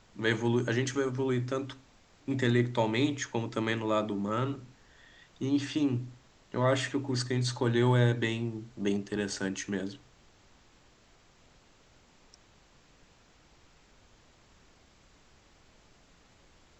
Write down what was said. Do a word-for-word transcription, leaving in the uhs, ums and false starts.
Vai evoluir, a gente vai evoluir tanto intelectualmente como também no lado humano. E, enfim, eu acho que o curso que a gente escolheu é bem, bem interessante mesmo.